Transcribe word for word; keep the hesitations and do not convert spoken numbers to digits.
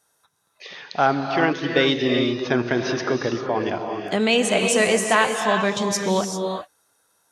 I'm currently based in San Francisco, California. Amazing. So is that Holberton School?